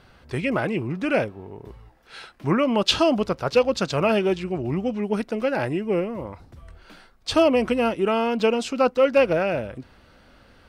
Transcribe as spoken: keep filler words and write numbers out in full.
되게 많이 울더라고. 물론 뭐 처음부터 다짜고짜 전화해가지고 울고불고 했던 건 아니고요. 처음엔 그냥 이런저런 수다 떨다가